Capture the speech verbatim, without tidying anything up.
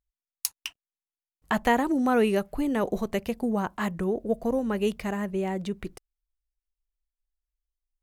Ataramu maroiga kwĩna ũhotekeku wa andũ gũkorwo magĩikara thĩ ya Jupiter.